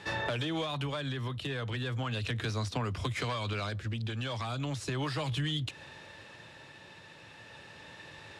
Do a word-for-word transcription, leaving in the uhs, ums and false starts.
Léo Ardurel l'évoquait brièvement il y a quelques instants. Le procureur de la République de Niort a annoncé aujourd'hui